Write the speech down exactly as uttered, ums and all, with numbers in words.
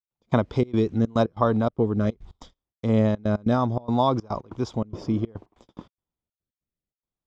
to kind of pave it and then let it harden up overnight. And uh, now I'm hauling logs out like this one you see here.